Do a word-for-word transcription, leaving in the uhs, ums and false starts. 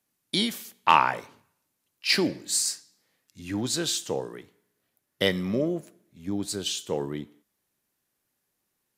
If I choose user story and move user story